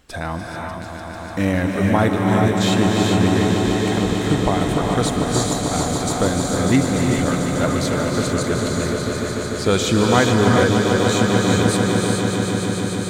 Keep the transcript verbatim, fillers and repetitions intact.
town and reminded me that she was going to get a coupon for Christmas uh, to spend an evening with her. That was her Christmas gift to me. So she reminded me that she would